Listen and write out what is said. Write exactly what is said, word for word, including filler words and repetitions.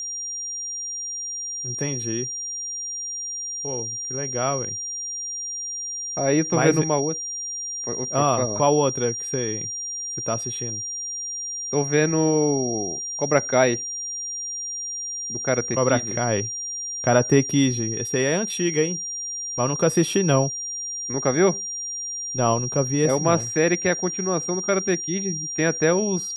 Entendi. Pô, que legal, velho. Aí eu tô Mas, vendo uma outra. Pode pode ah, falar. qual outra que você, que você tá assistindo? Tô vendo Cobra Kai, do Karate Cobra Kid. Kai. Karate Kid. Esse aí é antigo, hein? Mas eu nunca assisti, não. Nunca viu? Não, nunca vi É esse, uma não. série que é a continuação do Karate Kid. Tem até os,